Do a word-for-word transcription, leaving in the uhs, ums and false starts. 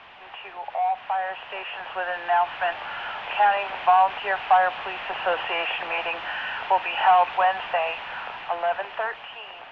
To all fire stations with an announcement. County Volunteer Fire Police Association meeting will be held Wednesday, eleven thirteen.